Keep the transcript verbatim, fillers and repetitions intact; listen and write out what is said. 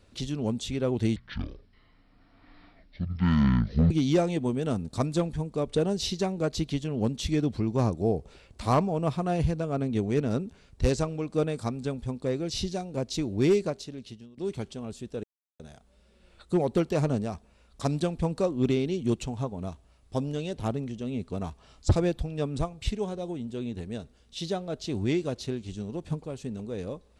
기준 원칙이라고 돼 있죠. 근데 이 항에 보면은 감정평가업자는 시장가치 기준 원칙에도 불구하고 다음 어느 하나에 해당하는 경우에는 대상 물건의 감정평가액을 시장가치 외의 가치를 기준으로 결정할 수 있다는 거잖아요. 그럼 어떨 때 하느냐? 감정평가 의뢰인이 요청하거나 법령에 다른 규정이 있거나 사회 통념상 필요하다고 인정이 되면 시장가치 외의 가치를 기준으로 평가할 수 있는 거예요.